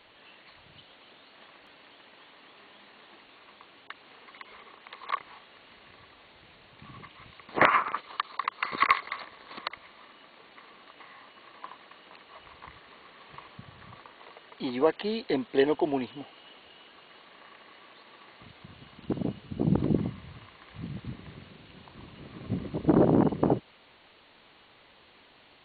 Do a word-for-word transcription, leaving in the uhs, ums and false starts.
Y yo aquí en pleno comunismo.